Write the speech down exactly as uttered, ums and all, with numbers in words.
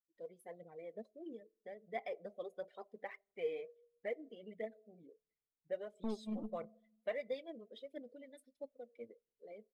يضطر يسلم عليا، ده اخويا، ده ده ده خلاص، ده اتحط تحت بند ان ده اخويا، ده ما فيش مفر. فانا دايما ببقى شايفه ان كل الناس بتفكر كده، لقيت